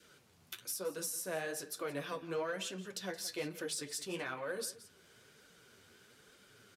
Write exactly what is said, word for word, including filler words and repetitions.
So this says it's going to help nourish and protect skin for sixteen hours.